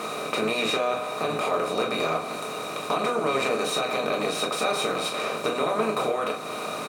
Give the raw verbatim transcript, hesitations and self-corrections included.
Tunisia, and part of Libya. Under Roger the Second and his successors, the Norman court